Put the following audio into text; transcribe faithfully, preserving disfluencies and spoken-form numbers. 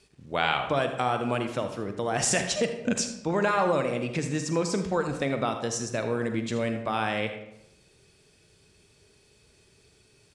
Wow. But uh, the money fell through at the last second. That's... But we're not alone, Andy, because this the most important thing about this is that we're going to be joined by